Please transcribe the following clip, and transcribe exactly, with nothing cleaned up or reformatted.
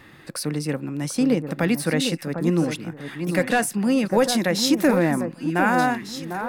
сексуализированном насилии, на полицию рассчитывать не нужно. И как раз мы очень рассчитываем на